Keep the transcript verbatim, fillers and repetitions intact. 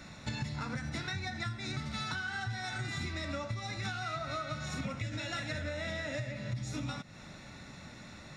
Habrá que me lleve a mí, a ver si me loco yo, porque me la llevé su mamá.